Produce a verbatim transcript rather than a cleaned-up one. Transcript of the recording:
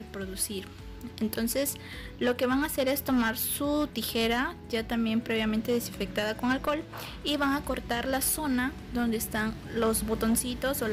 producir. Entonces lo que van a hacer es tomar su tijera ya también previamente desinfectada con alcohol y van a cortar la zona donde están los botoncitos o